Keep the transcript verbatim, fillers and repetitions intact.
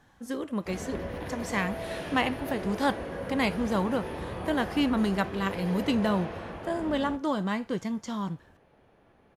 Giữ được một cái sự trong sáng, mà em cũng phải thú thật, cái này không giấu được. Tức là khi mà mình gặp lại mối tình đầu, tức mười lăm tuổi mà anh, tuổi trăng tròn,